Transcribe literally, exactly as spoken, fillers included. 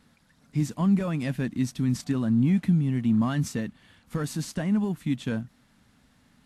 His ongoing effort is to instill a new community mindset for a sustainable future